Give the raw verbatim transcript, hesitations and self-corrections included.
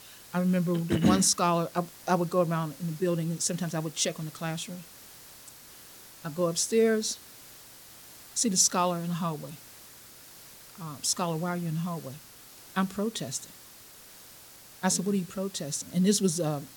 I remember one scholar, I, I would go around in the building, and sometimes I would check on the classroom. I'd go upstairs, see the scholar in the hallway. Uh, scholar, why are you in the hallway? I'm protesting. I said, what are you protesting? And this was uh,